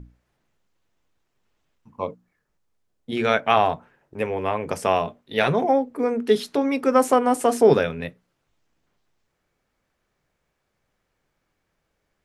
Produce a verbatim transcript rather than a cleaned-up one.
なんか意外、ああ、でもなんかさ、矢野くんって人見下さなさそうだよね。